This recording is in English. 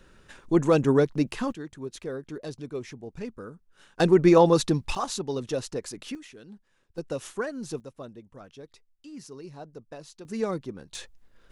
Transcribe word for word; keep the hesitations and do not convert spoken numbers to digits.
would run directly counter to its character as negotiable paper, and would be almost impossible of just execution, that the friends of the funding project easily had the best of the argument.